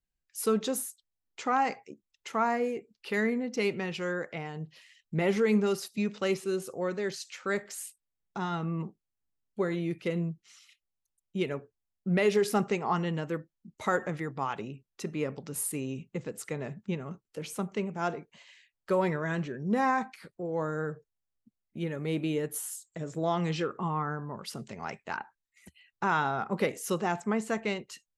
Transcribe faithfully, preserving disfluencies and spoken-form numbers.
So just try, try carrying a tape measure and measuring those few places, or there's tricks um, where you can, you know, measure something on another part of your body to be able to see if it's going to, you know, there's something about it going around your neck, or, you know, maybe it's as long as your arm or something like that. Uh, okay. So that's my second